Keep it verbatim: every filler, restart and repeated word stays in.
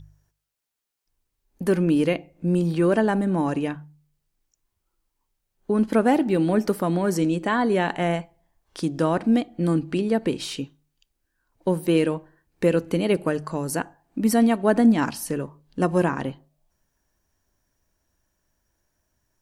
Dormire migliora la memoria. Un proverbio molto famoso in Italia è «Chi dorme non piglia pesci», ovvero per ottenere qualcosa bisogna guadagnarselo, lavorare.